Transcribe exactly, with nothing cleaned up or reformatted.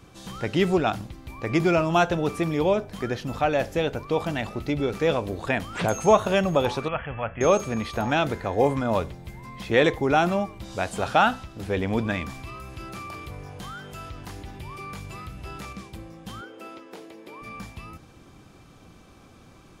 תגיבו לנו. תגידו לנו מה אתם רוצים לראות כדי שנוכל לייצר את התוכן האיכותי ביותר עבורכם. תעקבו אחרינו ברשתות החברתיות ונשתמע בקרוב מאוד. שיהיה לכולנו בהצלחה ולימוד נעים.